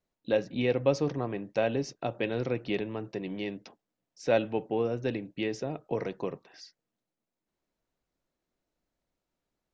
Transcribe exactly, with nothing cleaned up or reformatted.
Las hierbas ornamentales apenas requieren mantenimiento, salvo podas de limpieza o recortes.